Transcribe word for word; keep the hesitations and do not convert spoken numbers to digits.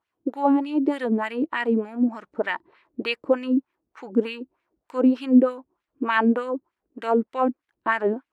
गवानि दोरोङारि आरिमु महरफोरा देखनी, फुगड़ी, कुरिहिन्द, मान्ड, डलपड आरो